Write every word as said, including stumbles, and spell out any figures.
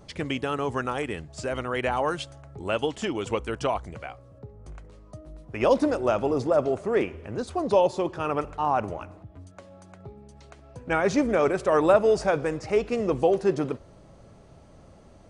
can be done overnight in seven or eight hours. Level two is what they're talking about. The ultimate level is level three, and this one's also kind of an odd one. Now, as you've noticed, our levels have been taking the voltage of the